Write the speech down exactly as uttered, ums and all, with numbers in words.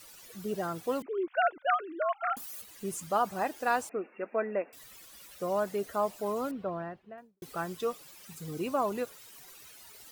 भिरांक हिसबा भायर त्रास सोंसचे पडले. तो देखाव पळोवन दोळ्यांतल्यान दुकांच्यो झरी व्हांवल्यो.